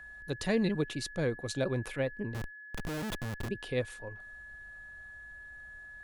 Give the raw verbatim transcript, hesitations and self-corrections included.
The tone in which he spoke was low and threatening. Be careful.